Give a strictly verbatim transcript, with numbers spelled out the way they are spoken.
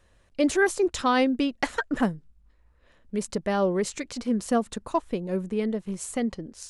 Interesting time be... Mister Bell restricted himself to coughing over the end of his sentence.